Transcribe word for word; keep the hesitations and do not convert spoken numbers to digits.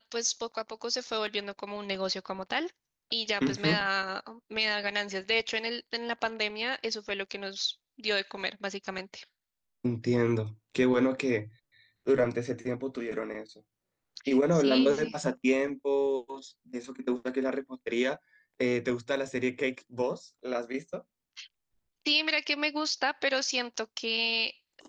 pues poco a poco se fue volviendo como un negocio como tal y ya pues me Ujú. da, me da ganancias. De hecho, en el, en la pandemia eso fue lo que nos dio de comer, básicamente. Entiendo. Qué bueno que durante ese tiempo tuvieron eso. Y bueno, hablando de Sí, pasatiempos, de eso que te gusta que es la repostería, eh, ¿te gusta la serie Cake Boss? ¿La has visto? sí, mira que me gusta, pero siento que